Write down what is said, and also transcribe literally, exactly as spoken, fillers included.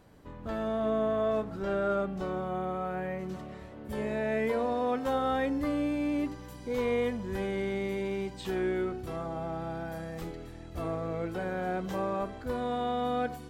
of the mind. Yea, all I need in thee to find, O Lamb of God,